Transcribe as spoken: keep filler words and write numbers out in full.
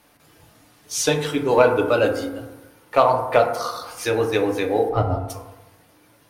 cinq rue d'Aurelle de Baladine, quarante-quatre, zéro zéro zéro à Nantes